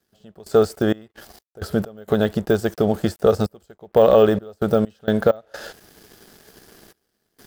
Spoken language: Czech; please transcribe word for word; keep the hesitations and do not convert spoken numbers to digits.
poselství, tak jsme tam jako nějaký test k tomu chystal, jsem to překopal, ale líbila se mi ta myšlenka.